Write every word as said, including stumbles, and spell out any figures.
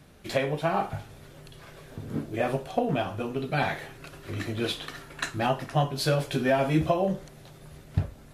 Tabletop. We have a pole mount built to the back. You can just mount the pump itself to the I V pole,